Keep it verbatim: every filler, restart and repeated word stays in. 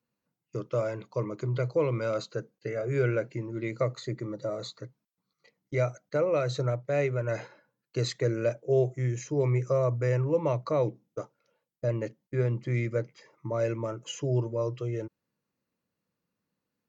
jotain kolmekymmentäkolme astetta ja yölläkin yli kaksikymmentä astetta. Ja tällaisena päivänä keskellä Oy Suomi A B:n lomakautta tänne työntyivät maailman suurvaltojen